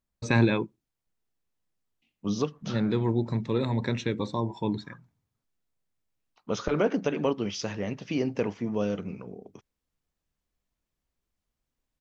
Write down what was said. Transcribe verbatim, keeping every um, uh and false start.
سهل قوي. بالظبط. يعني ليفربول كان طريقها ما كانش هيبقى صعب خالص يعني. بس خلي بالك الطريق برضه مش سهل، يعني انت في انتر وفي بايرن و...